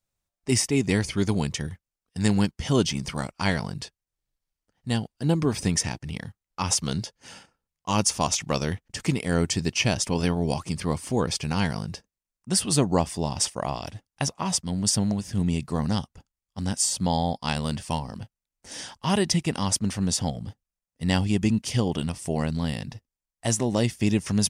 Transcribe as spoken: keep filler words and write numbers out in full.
They stayed there through the winter and then went pillaging throughout Ireland. Now, a number of things happen here. Osmond, Odd's foster brother, took an arrow to the chest while they were walking through a forest in Ireland. This was a rough loss for Odd, as Osmond was someone with whom he had grown up on that small island farm. Odd had taken Osmond from his home, and now he had been killed in a foreign land. As the life faded from his